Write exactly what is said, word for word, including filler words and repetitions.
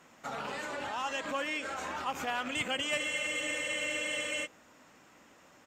आ देखो जी, आ फैमिली खड़ी है जी।